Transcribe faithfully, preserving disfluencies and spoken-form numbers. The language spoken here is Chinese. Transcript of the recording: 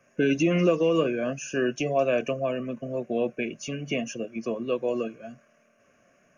北京乐高乐园是计划在中华人民共和国北京建设的一座乐高乐园。